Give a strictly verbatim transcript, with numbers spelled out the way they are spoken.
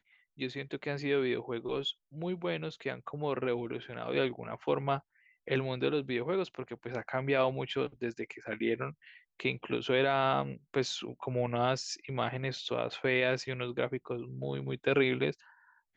Yo siento que han sido videojuegos muy buenos que han como revolucionado de alguna forma el mundo de los videojuegos porque pues ha cambiado mucho desde que salieron, que incluso eran pues como unas imágenes todas feas y unos gráficos muy muy terribles